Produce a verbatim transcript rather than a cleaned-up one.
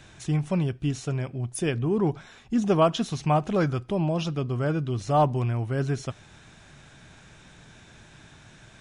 simfonije pisane u C-duru, izdavači su smatrali da to može da dovede do zabune u vezi sa